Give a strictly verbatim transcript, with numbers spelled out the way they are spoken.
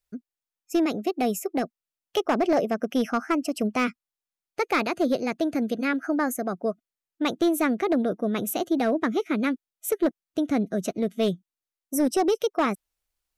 Duy Mạnh viết đầy xúc động. Kết quả bất lợi và cực kỳ khó khăn cho chúng ta. Tất cả đã thể hiện là tinh thần Việt Nam không bao giờ bỏ cuộc. Mạnh tin rằng các đồng đội của Mạnh sẽ thi đấu bằng hết khả năng, sức lực, tinh thần ở trận lượt về. Dù chưa biết kết quả,